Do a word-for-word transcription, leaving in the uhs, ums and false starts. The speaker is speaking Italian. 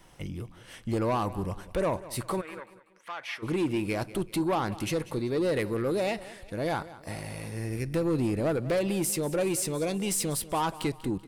meglio, glielo auguro, però siccome io faccio critiche a tutti quanti, cerco di vedere quello che è, cioè raga, eh, che devo dire, vabbè, bellissimo, bravissimo, grandissimo, spacchi e tutto,